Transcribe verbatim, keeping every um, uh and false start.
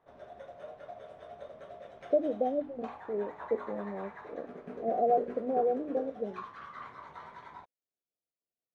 Tabii daha geniş bir seçeneği var. E, araştırma alanım daha geniş.